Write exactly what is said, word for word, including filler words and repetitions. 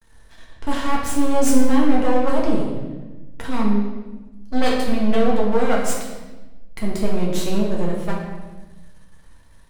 Perhaps he is married already. Come, let me know the worst, continued she with an effect.